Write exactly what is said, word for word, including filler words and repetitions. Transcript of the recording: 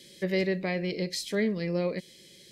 motivated by the extremely low